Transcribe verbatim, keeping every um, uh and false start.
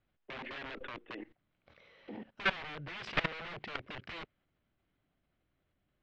Buongiorno a tutti. Allora, adesso è un momento importante.